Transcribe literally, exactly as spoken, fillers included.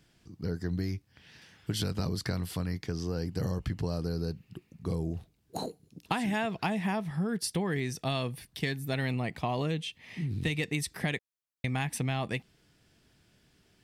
there can be, which I thought was kind of funny because like there are people out there that go. I have I have heard stories of kids that are in like college. Mm. They get these credit, they max them out. They